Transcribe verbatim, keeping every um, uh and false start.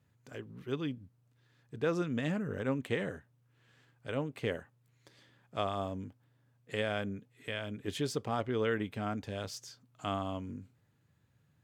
I really, it doesn't matter. I don't care. I don't care. Um, and, and it's just a popularity contest. Um,